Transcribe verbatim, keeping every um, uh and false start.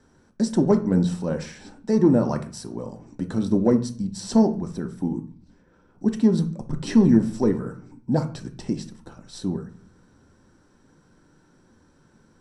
As to white men's flesh, they do not like it so well, because the whites eat salt with their food, which gives a peculiar flavor, not to the taste of connoisseur.